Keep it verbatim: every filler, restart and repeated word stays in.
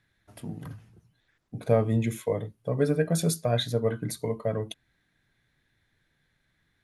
o que estava vindo de fora. Talvez até com essas taxas agora que eles colocaram aqui.